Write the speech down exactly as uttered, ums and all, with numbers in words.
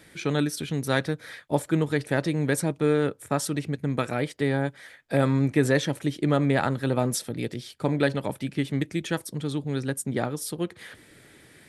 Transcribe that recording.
journalistischen Seite oft genug rechtfertigen. Weshalb befasst du dich mit einem Bereich, der ähm, gesellschaftlich immer mehr an Relevanz verliert? Ich komme gleich noch auf die Kirchenmitgliedschaftsuntersuchung des letzten Jahres zurück.